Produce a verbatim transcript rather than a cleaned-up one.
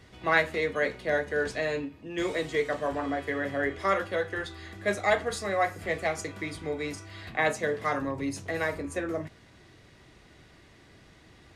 my favorite characters, and Newt and Jacob are one of my favorite Harry Potter characters, because I personally like the Fantastic Beasts movies as Harry Potter movies, and I consider them